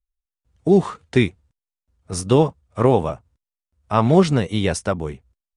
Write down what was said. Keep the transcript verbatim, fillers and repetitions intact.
Ух ты! Здорово! А можно и я с тобой?